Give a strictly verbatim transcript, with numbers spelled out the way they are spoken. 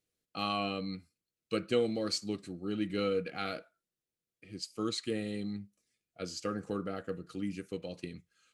Um, but Dylan Morris looked really good at his first game as a starting quarterback of a collegiate football team.